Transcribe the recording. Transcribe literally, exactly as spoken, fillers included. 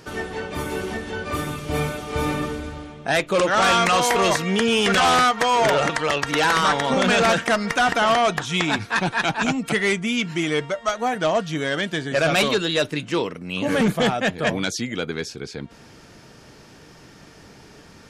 Eccolo bravo, qua il nostro Smino. Bravo! Lo applaudiamo. Ma come l'ha cantata oggi? Incredibile. Ma guarda, oggi veramente sei era stato... meglio degli altri giorni. Come hai fatto? Una sigla deve essere sempre